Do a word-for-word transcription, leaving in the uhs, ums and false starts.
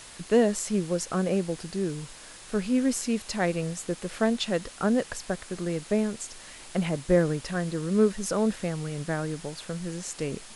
But this he was unable to do, for he received tidings that the French had unexpectedly advanced, and had barely time to remove his own family and valuables from his estate.